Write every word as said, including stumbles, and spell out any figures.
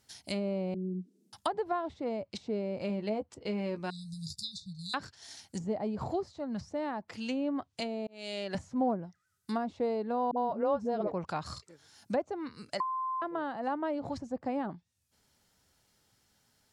עוד דבר שהעלית במחקר שלך, זה הייחוס של נושא האקלים לשמאל, מה שלא עוזר לו כל כך. בעצם, למה הייחוס הזה קיים?